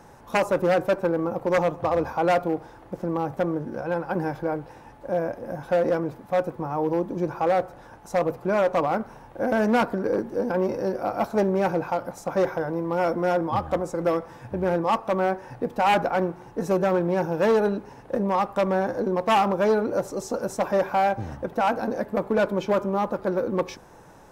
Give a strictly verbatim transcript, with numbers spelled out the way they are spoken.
خاصة في هذه الفترة لما اكو ظهرت بعض الحالات ومثل ما تم الإعلان عنها خلال خلال الأيام اللي فاتت مع وجود حالات إصابة كوليرا طبعا. هناك يعني أخذ المياه الصحيحة، يعني المياه المعقمة، استخدام المياه المعقمة، الابتعاد عن استخدام المياه غير المعقمة، المطاعم غير الصحيحة، ابتعاد عن مأكولات ومشروبات المناطق المكشوفة.